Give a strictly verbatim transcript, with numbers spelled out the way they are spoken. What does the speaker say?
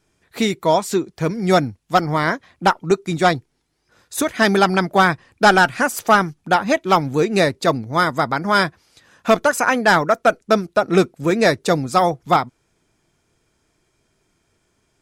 khi có sự thấm nhuần văn hóa, đạo đức kinh doanh. Suốt hai mươi lăm năm qua, Đà Lạt Hass Farm đã hết lòng với nghề trồng hoa và bán hoa. Hợp tác xã Anh Đào đã tận tâm tận lực với nghề trồng rau và